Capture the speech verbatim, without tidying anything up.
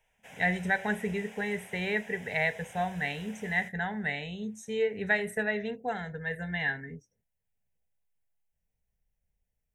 A gente vai conseguir se conhecer é, pessoalmente, né? Finalmente. E vai, você vai vir quando, mais ou menos?